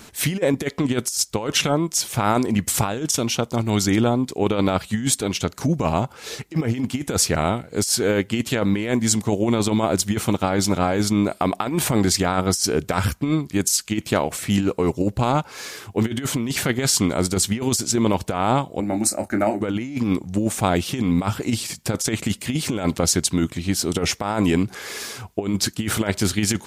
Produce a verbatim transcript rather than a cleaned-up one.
Viele entdecken jetzt Deutschland, fahren in die Pfalz anstatt nach Neuseeland oder nach Jüst anstatt Kuba. Immerhin geht das ja. Es äh, geht ja mehr in diesem Corona-Sommer, als wir von Reisen, Reisen am Anfang des Jahres äh, dachten. Jetzt geht ja auch viel Europa. Und wir dürfen nicht vergessen, also das Virus ist immer noch da und man muss auch genau überlegen, wo fahre ich hin? Mache ich tatsächlich Griechenland, was jetzt möglich ist, oder Spanien und gehe vielleicht das Risiko